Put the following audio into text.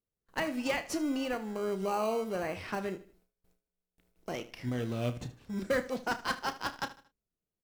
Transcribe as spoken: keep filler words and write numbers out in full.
I've yet to meet a Merlot that I haven't, like... Merloved? Merloved.